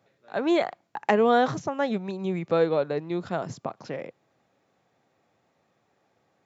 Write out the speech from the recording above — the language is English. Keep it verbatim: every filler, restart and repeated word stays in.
I mean I don't know cause sometime you meet new people you got the new kind of sparks right